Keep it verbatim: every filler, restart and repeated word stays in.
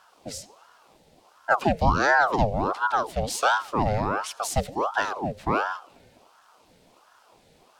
People here, they want to feel safe from you, specifically animal prey.